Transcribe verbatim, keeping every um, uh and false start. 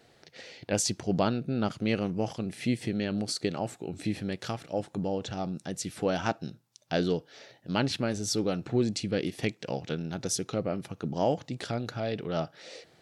dass die Probanden nach mehreren Wochen viel, viel mehr Muskeln aufge- und viel, viel mehr Kraft aufgebaut haben, als sie vorher hatten. Also manchmal ist es sogar ein positiver Effekt auch, dann hat das der Körper einfach gebraucht, die Krankheit, oder